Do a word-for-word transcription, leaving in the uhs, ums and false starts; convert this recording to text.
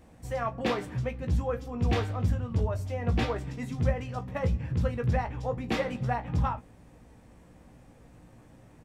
Sound boys, make a joyful noise unto the Lord. Stand a voice. Is you ready or petty? Play the bat or be deady black. Pop.